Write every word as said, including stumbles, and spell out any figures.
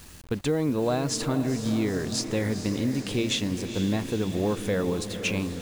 But during the last hundred years, there had been indications that the method of warfare was to change.